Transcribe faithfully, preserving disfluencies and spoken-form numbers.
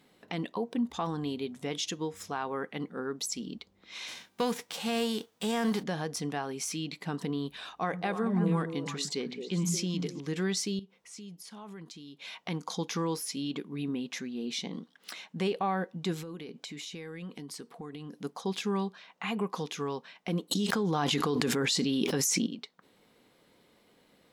an open-pollinated vegetable, flower, and herb seed. Both Kay and the Hudson Valley Seed Company are ever more interested in seed literacy, seed sovereignty, and cultural seed rematriation. They are devoted to sharing and supporting the cultural, agricultural, and ecological diversity of seed.